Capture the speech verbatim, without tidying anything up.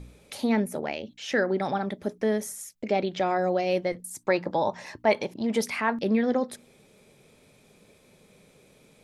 cans away. Sure, we don't want them to put the spaghetti jar away that's breakable, but if you just have in your little